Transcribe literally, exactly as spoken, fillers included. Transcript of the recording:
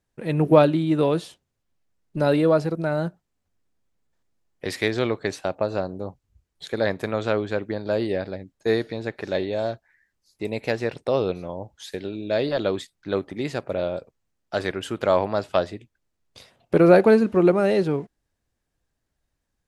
En Wall-E dos nadie va a hacer nada. Es que eso es lo que está pasando. Es que la gente no sabe usar bien la I A. La gente piensa que la I A tiene que hacer todo, ¿no? Usted la I A la, us- la utiliza para hacer su trabajo más fácil. Pero ¿sabe cuál es el problema de eso?